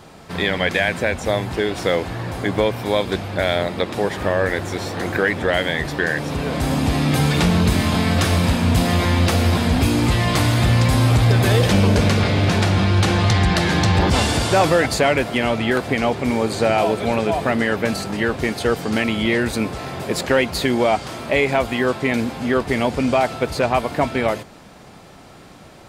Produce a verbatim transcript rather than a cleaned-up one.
You know, my dad's had some too, so we both love the, uh, the Porsche car, and it's just a great driving experience. No, very excited. You know, the European Open was uh, was one of the premier events of the European Tour for many years, and it's great to uh, a have the European European Open back, but to have a company like